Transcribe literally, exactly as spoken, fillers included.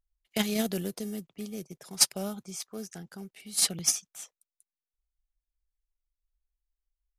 Ferrières de l'automobile et des transports dispose d'un campus sur le site.